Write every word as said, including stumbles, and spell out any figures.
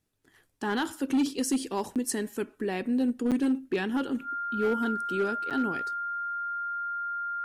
Danach verglich er sich auch mit seinen verbleibenden Brüdern Bernhard und Johann Georg erneut.